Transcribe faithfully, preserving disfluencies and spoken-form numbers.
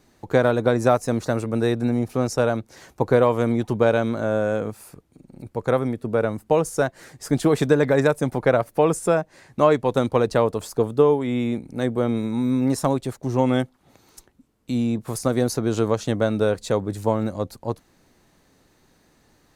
Pokera, legalizacja. Myślałem, że będę jedynym influencerem pokerowym, youtuberem w, pokerowym youtuberem w Polsce. Skończyło się delegalizacją pokera w Polsce, no i potem poleciało to wszystko w dół i, no i byłem niesamowicie wkurzony i postanowiłem sobie, że właśnie będę chciał być wolny od, od